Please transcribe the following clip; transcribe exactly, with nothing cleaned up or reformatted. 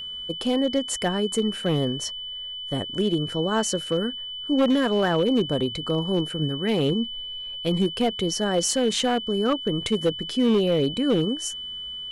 The Candidates' Guides and Friends, that leading philosopher who would not allow anybody to go home from the rain, and who kept his eyes so sharply open to the pecuniary doings